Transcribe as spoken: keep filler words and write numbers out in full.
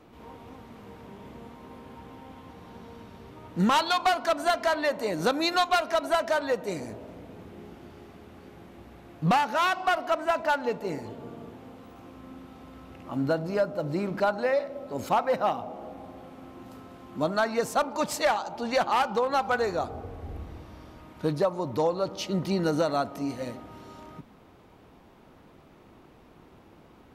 मालों पर कब्जा कर लेते हैं, जमीनों पर कब्जा कर लेते हैं, बागात पर कब्जा कर लेते हैं। हमदर्दियाँ तब्दील कर ले तो फाबिहा, वरना ये सब कुछ से तुझे हाथ धोना पड़ेगा। फिर जब वो दौलत छिनती नजर आती है,